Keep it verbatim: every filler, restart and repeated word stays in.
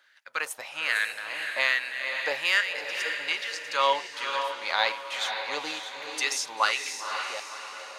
But it's the hand, and the hand, ninjas don't do it for me. I just really dislike